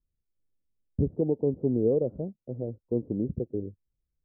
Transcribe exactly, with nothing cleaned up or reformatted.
Pues como consumidor, ajá, ajá, consumista que